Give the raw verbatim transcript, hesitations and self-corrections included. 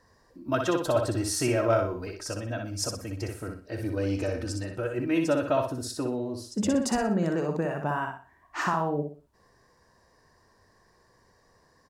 My job title is C O O at Wickes. I mean, that means something different everywhere you go, doesn't it? But it means I look after the stores. So do you want to tell me a little bit about how